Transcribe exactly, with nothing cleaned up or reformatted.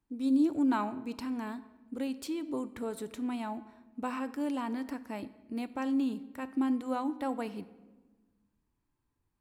बिनि उनाव बिथाङा ब्रैथि बौद्ध जथुम्मायाव बाहागो लानो थाखाय नेपालनि काठमान्दुआव दावबायहै।